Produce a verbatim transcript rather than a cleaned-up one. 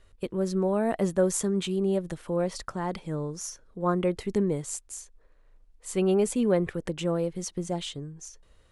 It was more as though some genie of the forest-clad hills wandered through the mists, singing as he went with the joy of his possessions.